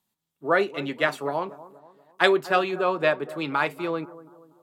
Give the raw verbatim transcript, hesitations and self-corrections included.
right and you guess wrong. I would tell you, though, that between my feeling